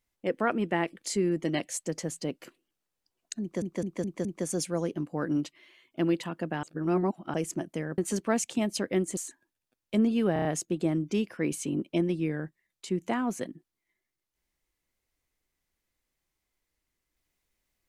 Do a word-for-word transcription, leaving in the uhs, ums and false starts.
it brought me back to the next statistic. I think this, this, this is really important. And we talk about normal placement therapy. It says breast cancer incidence in the U S began decreasing in the year two thousand.